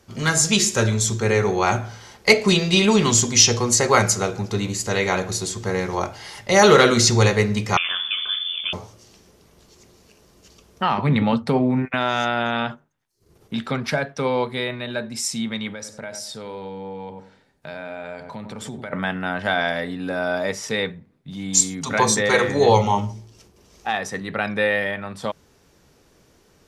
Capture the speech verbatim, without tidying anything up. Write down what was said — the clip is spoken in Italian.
una svista di un supereroe e quindi lui non subisce conseguenze dal punto di vista legale, questo supereroe, e allora lui si vuole vendicare. Ah, quindi molto un... eh, il concetto che nella D C veniva espresso eh, contro Superman, cioè il, e se gli Tipo prende... superuomo. Eh, se gli prende, non so